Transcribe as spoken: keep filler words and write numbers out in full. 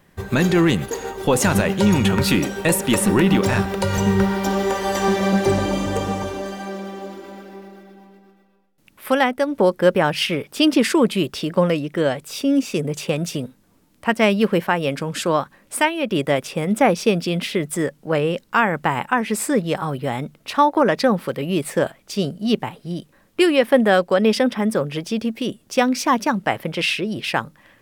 Mandarin 或下载应用程序 S B S Radio App。弗莱登伯格表示，经济数据提供了一个清醒的前景。他在议会发言中说，三月底的潜在现金赤字为二百二十四亿澳元，超过了政府的预测近一百亿。六月份的国内生产总值 G D P 将下降百分之十以上，